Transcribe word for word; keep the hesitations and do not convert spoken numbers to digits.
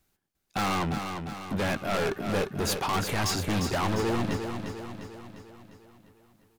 um, that are that this podcast is being downloaded on.